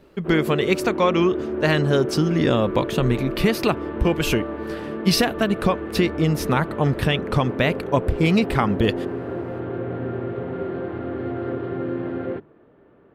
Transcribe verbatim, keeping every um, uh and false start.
bøfferne ekstra godt ud, da han havde tidligere bokser Mikkel Kessler på besøg. Især da det kom til en snak omkring comeback og pengekampe.